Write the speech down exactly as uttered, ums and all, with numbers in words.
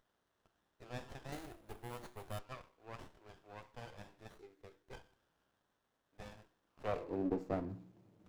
Eventually, the bones got out, washed with water and disinfected, then dried in the sun.